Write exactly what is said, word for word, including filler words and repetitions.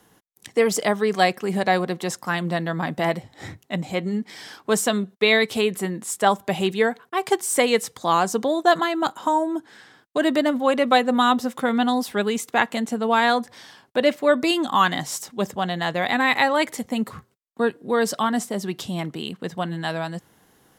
There's every likelihood I would have just climbed under my bed and hidden. With some barricades and stealth behavior, I could say it's plausible that my home would have been avoided by the mobs of criminals released back into the wild. But if we're being honest with one another, and I, I like to think we're, we're as honest as we can be with one another on this,